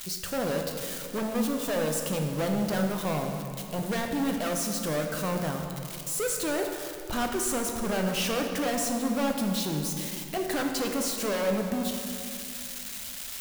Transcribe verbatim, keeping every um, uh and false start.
his toilet when little Horace came running down the hall and rapping at Elsie's door called out, "Sister, Papa says put on a short dress and your walking shoes and come take a stroll on the beach."